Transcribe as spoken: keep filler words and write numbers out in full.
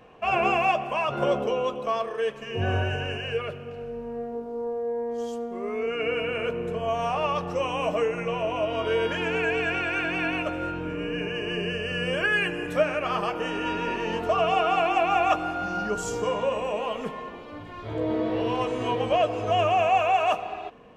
Io son un nuovo mondo